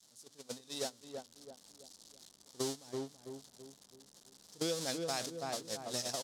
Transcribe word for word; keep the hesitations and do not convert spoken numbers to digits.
สือพิมพ์วันนี้หรือยังหรือยังรู้ไหมรู้ไหมเรื่องหนังตายตายไปแล้ว